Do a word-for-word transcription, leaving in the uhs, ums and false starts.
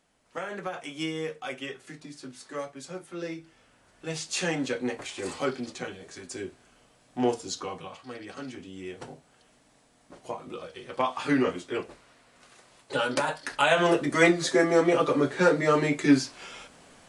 Around about a year I get fifty subscribers. Hopefully let's change that next year. I'm hoping to change next year to more subscribers, like maybe a hundred a year or quite a lot a year, but who knows. You know. Now I'm back. I am on the green screen behind me. I've got my curtain behind me because